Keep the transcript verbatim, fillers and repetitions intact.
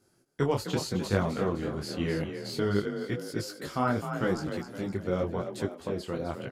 It was just in town earlier this year, so it's, it's kind of crazy to think about what took place right after.